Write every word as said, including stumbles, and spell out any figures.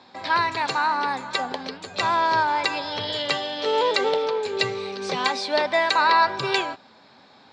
സ്ഥാനമാർഗം പാരിൽ ശാശ്വതമാം ദിവ്യ